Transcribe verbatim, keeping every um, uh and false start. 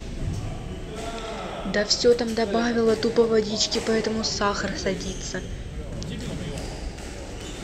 Да все там добавила тупо водички, поэтому сахар садится.